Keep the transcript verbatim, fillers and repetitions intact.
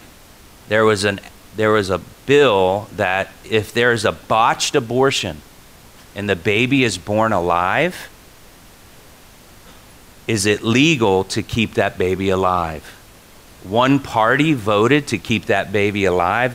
There was an there was a bill that if there's a botched abortion and the baby is born alive, is it legal to keep that baby alive? One party voted to keep that baby alive.